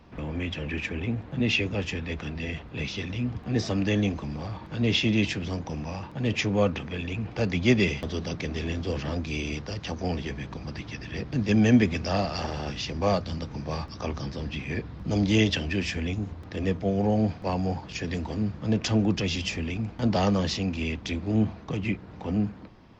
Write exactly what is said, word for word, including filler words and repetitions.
오메장 조출링 아니 쉐가셔데 근데 레실링 아니 삼델링 거마 아니 시리 춥상 거마 아니 추바 더벨링 다 되게데 저다 겐델렌조 랑기 다 작공을 접에 거마 되게데 근데 멤베게다 심바 단다 거마 갈간sam지 남제 장조출링 데네 봉롱 바모 쉐딩건 아니 청구 자시 출링 안다나 신기 지공 거지 건